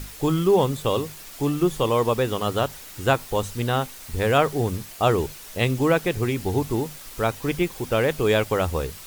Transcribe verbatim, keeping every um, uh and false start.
কুল্লু অঞ্চল কুল্লু শ্বলৰ বাবে জনাজাত, যাক পশ্মিনা, ভেড়াৰ ঊণ আৰু এংগোৰাকে ধৰি বহুতো প্ৰাকৃতিক সূতাৰে তৈয়াৰ কৰা হয়।